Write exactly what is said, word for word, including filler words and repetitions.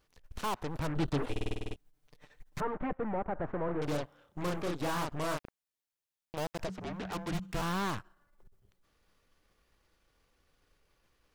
ถ้าผมทำด้วยตัวเองทำแค่เป็นหมอผ่าตัดสมองอย่างเดียวมันก็ยากมากหมอผ่าตัดสมองในอเมริกา